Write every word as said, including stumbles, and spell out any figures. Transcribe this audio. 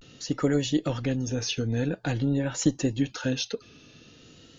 psychologie organisationnelle à l'Université d'Utrecht.